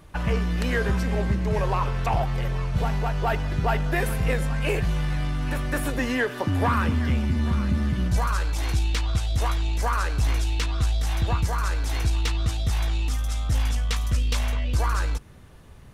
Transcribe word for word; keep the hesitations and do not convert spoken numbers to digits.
A year that you're gonna be doing a lot of talking. Like, like, like, like this is it. This, this is the year for grinding. Grinding. Grinding. Grinding. Grinding.